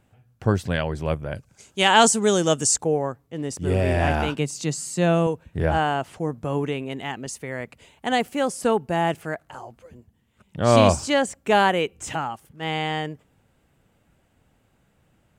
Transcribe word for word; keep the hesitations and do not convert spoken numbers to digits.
personally, I always love that. Yeah, I also really love the score in this movie. Yeah. I think it's just so yeah. uh, foreboding and atmospheric. And I feel so bad for Albrin. Oh. She's just got it tough, man.